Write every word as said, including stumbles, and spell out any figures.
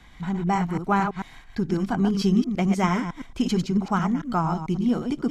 hai mươi ba vừa qua, Thủ tướng Phạm Minh Chính đánh giá thị trường chứng khoán có tín hiệu tích cực